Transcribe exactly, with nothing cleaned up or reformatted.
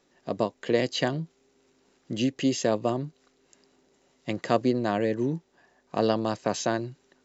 about Claire Chiang, G P Selvam and Kavignareru Amallathasan